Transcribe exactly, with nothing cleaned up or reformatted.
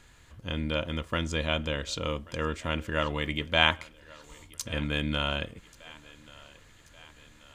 and uh, and the friends they had there. So they were trying to figure out a way to get back, and then uh,